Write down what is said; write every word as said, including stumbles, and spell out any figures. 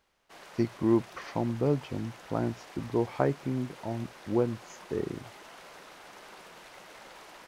The group from Belgium plans to go hiking on Wednesday.